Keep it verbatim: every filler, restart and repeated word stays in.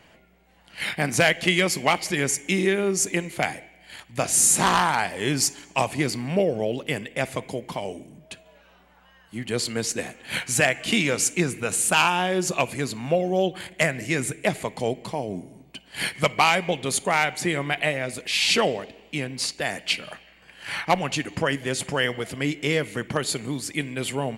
And Zacchaeus, watch this, is in fact the size of his moral and ethical code. You just missed that. Zacchaeus is the size of his moral and his ethical code. The Bible describes him as short in stature. I want you to pray this prayer with me. Every person who's in this room,